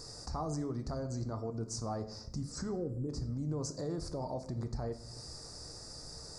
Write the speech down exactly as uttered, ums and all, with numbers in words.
Tasio, die teilen sich nach Runde zwei die Führung mit minus elf, doch auf dem geteilten